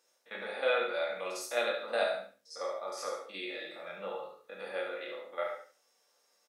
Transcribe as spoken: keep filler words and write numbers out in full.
Det behöver nollstället på den, så alltså y är lika med noll. Det behöver jag